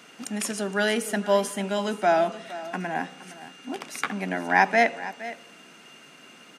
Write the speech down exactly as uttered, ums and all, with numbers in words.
And this is a really simple single loop bow. I'm gonna, whoops, I'm gonna wrap it